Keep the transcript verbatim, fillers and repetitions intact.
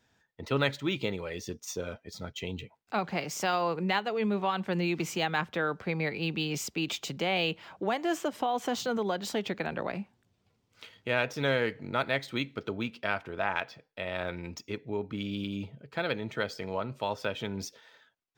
until next week, anyways, it's uh, it's not changing. Okay, so now that we move on from the U B C M after Premier Eby's speech today, when does the fall session of the legislature get underway? Yeah, it's in a not next week, but the week after that, and it will be kind of an interesting one. Fall sessions